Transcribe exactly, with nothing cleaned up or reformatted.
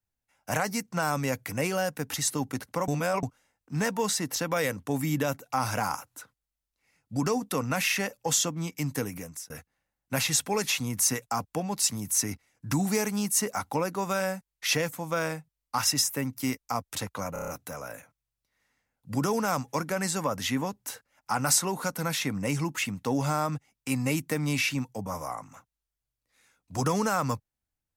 radit nám, jak nejlépe přistoupit k problému, nebo si třeba jen povídat a hrát. Budou to naše osobní inteligence, naši společníci a pomocníci, důvěrníci a kolegové, šéfové, asistenti a překladatelé. Budou nám organizovat život a naslouchat našim nejhlubším touhám i nejtemnějším obavám. Budou nám